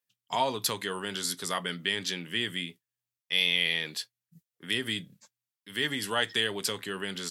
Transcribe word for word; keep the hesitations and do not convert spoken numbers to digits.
all of Tokyo Revengers because I've been binging Vivy, and Vivy, Vivy's right there with Tokyo Revengers